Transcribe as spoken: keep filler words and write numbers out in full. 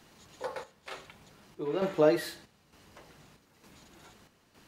We will then place